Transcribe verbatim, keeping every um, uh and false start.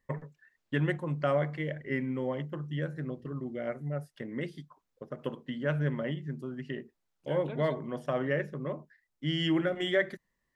y él me contaba que eh, no hay tortillas en otro lugar más que en México, o sea, tortillas de maíz. Entonces dije, Ah, oh, claro, sí. wow, no sabía eso, ¿no? Y una amiga que